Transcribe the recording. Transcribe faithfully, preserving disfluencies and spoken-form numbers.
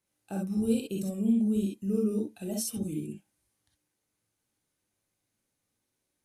Aboué est dans l'Ongoué Lolo à Lastourville.